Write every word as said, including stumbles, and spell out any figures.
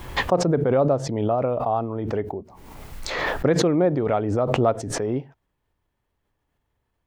față de perioada similară a anului trecut. Prețul mediu realizat la țiței